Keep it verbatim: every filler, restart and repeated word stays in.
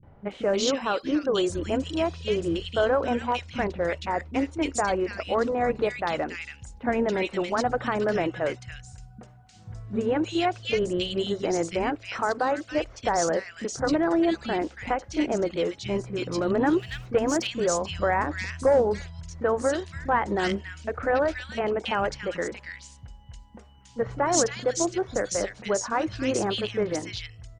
To show you how easily the M P X eighty Photo Impact Printer adds instant value to ordinary gift items, turning them into one-of-a-kind mementos. The M P X eighty uses an advanced carbide tip stylus to permanently imprint text and images into aluminum, stainless steel, brass, gold, silver, platinum, acrylic, and metallic stickers. The stylus stipples the surface with high speed and precision.